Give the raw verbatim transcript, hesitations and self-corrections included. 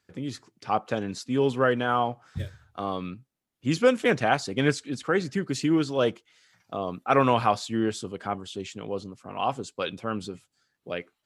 I think he's top ten in steals right now. Yeah. Um, he's been fantastic. And it's it's crazy too, because he was like, um, I don't know how serious of a conversation it was in the front office, but in terms of like